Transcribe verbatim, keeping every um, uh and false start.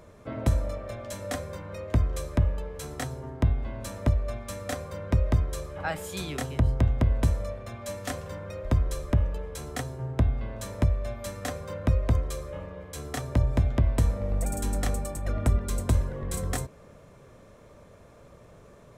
Ah si, ok.